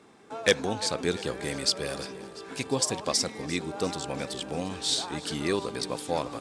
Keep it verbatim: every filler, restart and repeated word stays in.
É bom saber que alguém me espera, que gosta de passar comigo tantos momentos bons e que eu, da mesma forma,